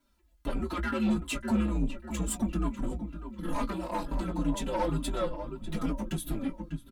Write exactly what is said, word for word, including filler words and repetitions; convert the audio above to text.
పన్ను కట్టడంలో చిక్కులను చూసుకుంటున్నప్పుడు రాగల ఆపదల గురించిన ఆలోచన దిగులు పుట్టిస్తుంది.